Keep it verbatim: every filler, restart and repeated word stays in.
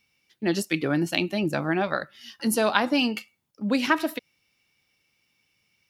you know, just be doing the same things over and over. And so I think we have to figure